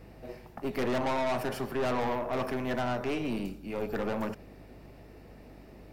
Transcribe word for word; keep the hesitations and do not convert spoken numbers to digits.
y queríamos hacer sufrir a los, a los que vinieran aquí y, y hoy creo que hemos hecho